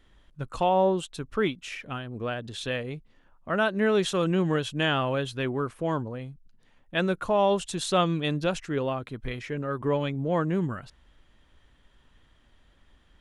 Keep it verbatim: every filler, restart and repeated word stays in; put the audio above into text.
The calls to preach, I am glad to say, are not nearly so numerous now as they were formerly, and the calls to some industrial occupation are growing more numerous.